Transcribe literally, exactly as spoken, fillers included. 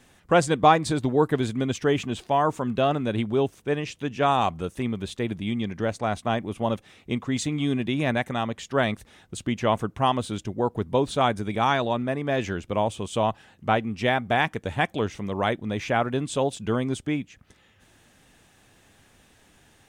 President Biden says the work of his administration is far from done and that he will finish the job. The theme of the State of the Union address last night was one of increasing unity and economic strength. The speech offered promises to work with both sides of the aisle on many measures, but also saw Biden jab back at the hecklers from the right when they shouted insults during the speech.